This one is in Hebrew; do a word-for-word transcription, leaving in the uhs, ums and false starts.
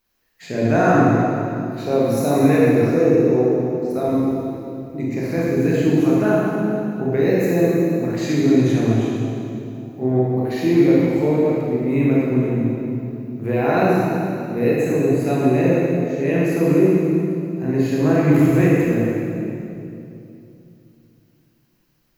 כשאדם עכשיו שם לב כזה, או שם מתייחס לזה שהוא חטא, הוא בעצם מקשיב לנשמה שלו. הוא מקשיב לכוחות הפנימיים הטמונים בו. ואז בעצם הוא שם לב שהם סובלים. הנשמה היא נכווית בהם.